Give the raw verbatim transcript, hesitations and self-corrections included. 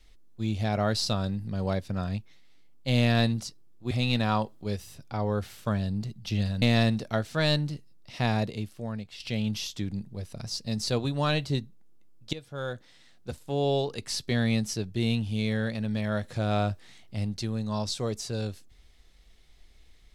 we had our son, my wife and I, and we were hanging out with our friend, Jen, and our friend had a foreign exchange student with us. And so we wanted to give her the full experience of being here in America and doing all sorts of